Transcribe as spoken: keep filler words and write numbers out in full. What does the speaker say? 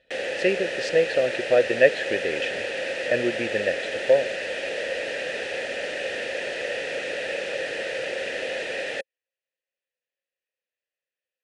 Say that the snakes occupied the next gradation and would be the next to fall.